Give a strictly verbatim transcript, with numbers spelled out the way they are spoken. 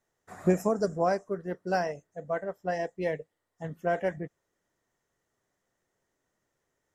Before the boy could reply, a butterfly appeared and fluttered between them.